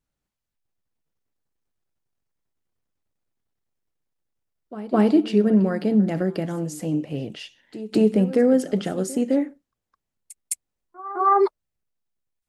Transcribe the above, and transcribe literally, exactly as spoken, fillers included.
Why did you and Morgan never get on the same page? Do you think there was a jealousy there? Um,